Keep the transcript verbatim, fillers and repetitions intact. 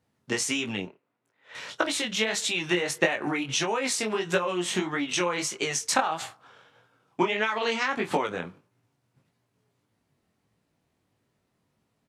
this evening. Let me suggest to you this, that rejoicing with those who rejoice is tough when you're not really happy for them.